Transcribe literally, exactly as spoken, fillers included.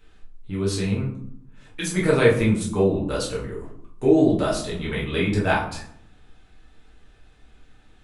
You were saying? It's because I thinks gold dust of you. Gold dust, and you may lay to that.